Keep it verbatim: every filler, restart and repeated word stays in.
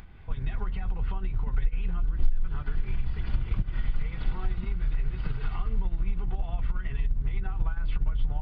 Network Capital Funding Corp at eight hundred, seven hundred, eighty sixty-eight. Hey, it's Brian Neiman, and this is an unbelievable offer, and it may not last for much longer.